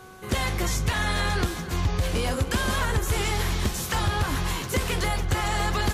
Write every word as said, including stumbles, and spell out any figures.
Lekker staan, ja, we gaan hem zien.